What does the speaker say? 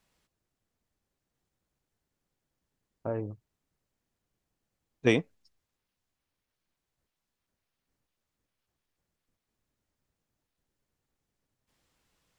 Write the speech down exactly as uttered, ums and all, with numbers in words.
ايوه. Sí.